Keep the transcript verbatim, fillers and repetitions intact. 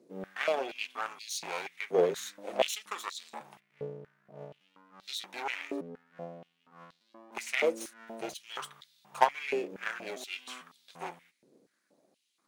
Não expandir a voz, mas sem coisas como this ability. Besides, this most commonly known usage of